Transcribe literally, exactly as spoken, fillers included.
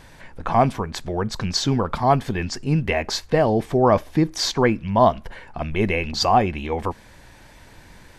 The Conference Board's Consumer Confidence Index fell for a fifth straight month amid anxiety over